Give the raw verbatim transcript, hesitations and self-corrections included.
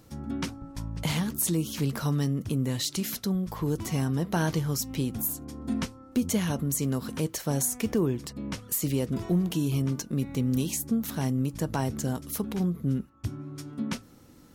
Herzlich willkommen in der Stiftung Kurtherme Badehospiz. Bitte haben Sie noch etwas Geduld. Sie werden umgehend mit dem nächsten freien Mitarbeiter verbunden.